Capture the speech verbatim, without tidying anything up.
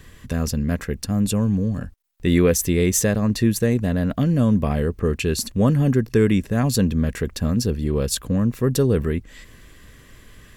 one thousand metric tons or more. The U S D A said on Tuesday that an unknown buyer purchased one hundred thirty thousand metric tons of U S corn for delivery